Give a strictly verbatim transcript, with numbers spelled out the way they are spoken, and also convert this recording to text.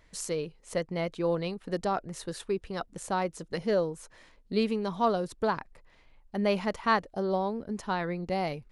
"See," said Ned, yawning, for the darkness was sweeping up the sides of the hills, leaving the hollows black, and they had had a long and tiring day.